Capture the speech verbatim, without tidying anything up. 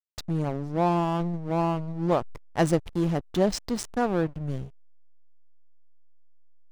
me a long, long look, as if he had just discovered me.